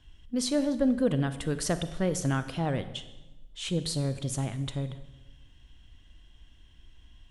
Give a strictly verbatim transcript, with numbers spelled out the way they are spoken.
Monsieur has been good enough to accept a place in our carriage, she observed as I entered.